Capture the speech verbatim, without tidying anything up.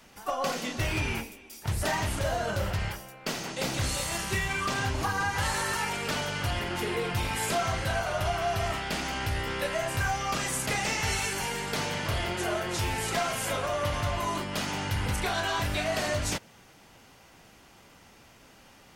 All you need is love. It can lift you up high, take you so low. There's no escape when it touches your soul. It's gonna get you.